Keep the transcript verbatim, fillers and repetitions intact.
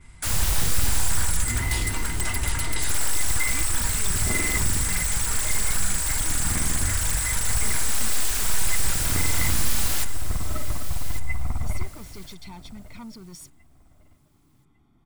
The circle stitch attachment comes with a